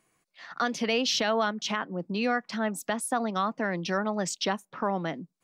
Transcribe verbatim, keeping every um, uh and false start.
On today's show, I'm chatting with New York Times bestselling author and journalist Jeff Pearlman.